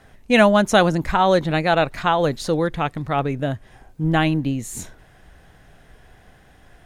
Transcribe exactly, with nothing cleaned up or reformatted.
you know, once I was in college and I got out of college, so we're talking probably the nineties.